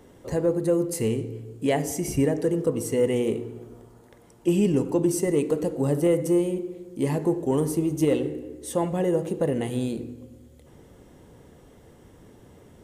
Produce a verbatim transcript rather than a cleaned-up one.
कथा जाऊे यासी सिरातोरी विषय। यही लोक विषय एक कथा कहुए जे यह कौन भी जेल संभाली रखिपारे नहीं।